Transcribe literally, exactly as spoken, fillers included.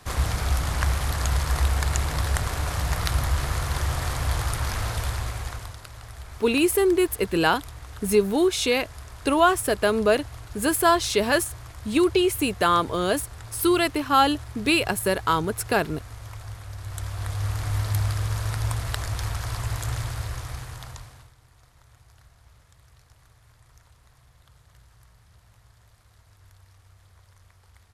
پولیسَن دِژ اطلاع زِ وُہ شےٚ ترٛواہ ستمبر زٕ ساس شےٚ ہَس یوٗ ٹی سی تام ٲس صورتحال بے اثر آمٕژ کرنہٕ۔